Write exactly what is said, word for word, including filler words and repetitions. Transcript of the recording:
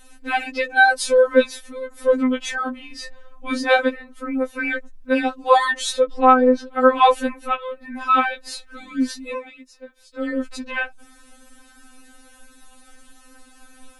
That it did not serve as food for the mature bees was evident from the fact that large supplies are often found in hives whose inmates have starved to death.